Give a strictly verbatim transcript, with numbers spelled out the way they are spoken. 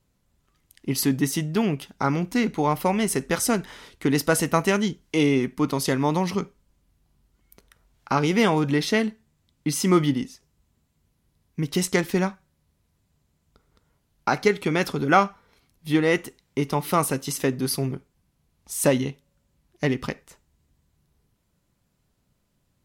Il se décide donc à monter pour informer cette personne que l'espace est interdit et potentiellement dangereux. Arrivé en haut de l'échelle, il s'immobilise. Mais qu'est-ce qu'elle fait là ? À quelques mètres de là, Violette est enfin satisfaite de son nœud. Ça y est, elle est prête.